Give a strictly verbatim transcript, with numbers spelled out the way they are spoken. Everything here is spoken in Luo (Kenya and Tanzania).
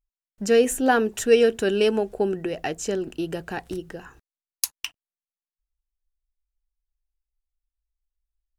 Jo-Islam tweyo to lemo kuom dwe achiel higa ka higa.